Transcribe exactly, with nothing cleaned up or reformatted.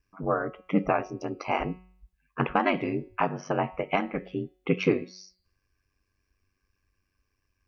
Word two thousand ten, and when I do, I will select the Enter key to choose.